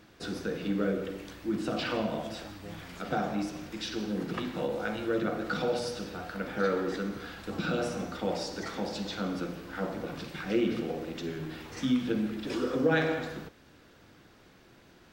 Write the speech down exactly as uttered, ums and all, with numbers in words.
was that he wrote with such heart about these extraordinary people, and he wrote about the cost of that kind of heroism, the personal cost, the cost in terms of how people have to pay for what they do, even right across the